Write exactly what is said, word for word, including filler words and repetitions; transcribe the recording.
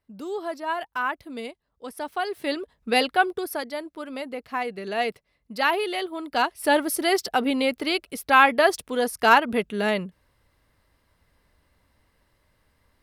दू हजार आठ मे ओ सफल फिल्म वेलकम टू सज्जनपुरमे देखाइ देलथि, जाहि लेल हुनका सर्वश्रेष्ठ अभिनेत्रीक स्टारडस्ट पुरस्कार भेटलनि।